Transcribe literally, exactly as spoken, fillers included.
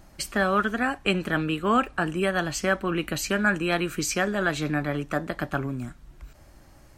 Aquesta ordre entra en vigor el dia de la seva publicació en el Diari Oficial de la Generalitat de Catalunya.